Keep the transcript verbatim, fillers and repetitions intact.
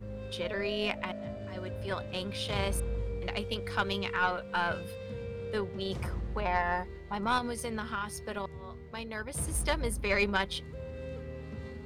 jittery and I would feel anxious. And I think coming out of the week where my mom was in the hospital, my nervous system is very much